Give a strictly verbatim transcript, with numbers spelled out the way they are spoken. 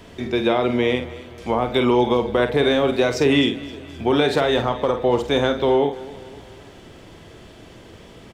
इंतज़ार में वहाँ के लोग बैठे रहे और जैसे ही बुल्ले शाह यहाँ पर पहुँचते हैं तो